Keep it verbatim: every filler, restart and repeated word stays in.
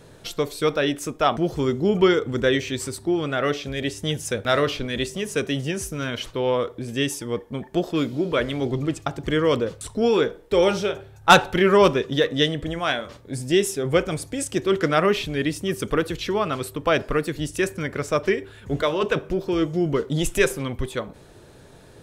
что все таится там. Пухлые губы, выдающиеся скулы, нарощенные ресницы. Нарощенные ресницы — это единственное, что здесь вот, ну, пухлые губы, они могут быть от природы. Скулы тоже от природы. Я, я не понимаю, здесь в этом списке только нарощенные ресницы. Против чего она выступает? Против естественной красоты? У кого-то пухлые губы естественным путем.